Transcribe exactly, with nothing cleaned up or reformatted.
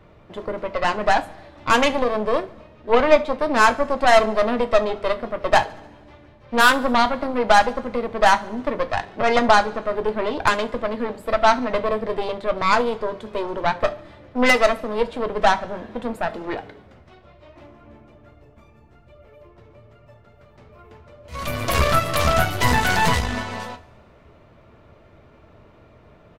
என்று குறிப்பிட்ட ராமதாஸ், அணையிலிருந்து ஒரு லட்சத்து நாற்பத்தி எட்டாயிரம் கனஅடி தண்ணீர் திறக்கப்பட்டதால் நான்கு மாவட்டங்கள் பாதிக்கப்பட்டிருப்பதாகவும் தெரிவித்தார். வெள்ளம் பாதித்த பகுதிகளில் அனைத்து பணிகளும் சிறப்பாக நடைபெறுகிறது என்ற மாயை தோற்றத்தை உருவாக்க தமிழக அரசு முயற்சி வருவதாகவும் குற்றம் சாட்டியுள்ளார்.